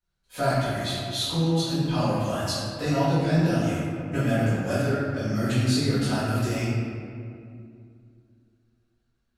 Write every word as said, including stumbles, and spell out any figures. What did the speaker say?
Factories, schools, and power plants, they all depend on you, no matter the weather, emergency, or time of day.